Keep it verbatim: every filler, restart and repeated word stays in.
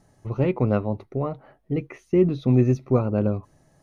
Vrai qu'on n'invente point l'excès de son désespoir d'alors.